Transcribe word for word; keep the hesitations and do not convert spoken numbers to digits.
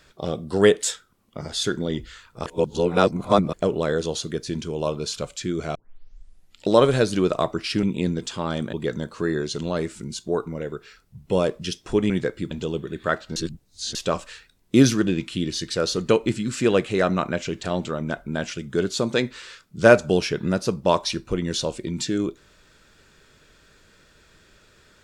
Uh, grit, uh, certainly. Uh, well, Outliers also gets into a lot of this stuff too. How a lot of it has to do with opportunity in the time and get in their careers and life and sport and whatever. But just putting that people deliberately practice stuff is really the key to success. So don't, if you feel like, hey, I'm not naturally talented or I'm not naturally good at something, that's bullshit. And that's a box you're putting yourself into.